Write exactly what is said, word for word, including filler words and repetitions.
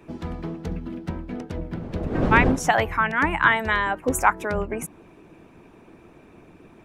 I'm Shelley Conroy. I'm a postdoctoral researcher.